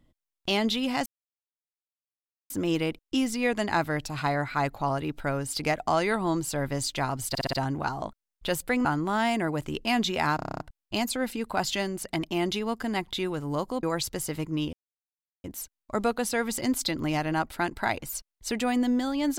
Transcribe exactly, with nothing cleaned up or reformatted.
Angie has made it easier than ever to hire high-quality pros to get all your home service jobs done well. Just bring them online or with the Angie app, answer a few questions, and Angie will connect you with local your specific needs. Or book a service instantly at an upfront price. So join the millions